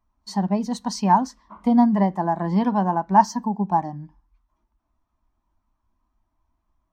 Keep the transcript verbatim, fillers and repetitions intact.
Serveis especials tenen dret a la reserva de la plaça que ocuparen.